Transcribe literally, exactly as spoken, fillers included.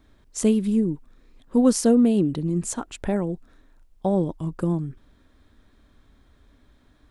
Save you, who were so maimed and in such peril, all are gone.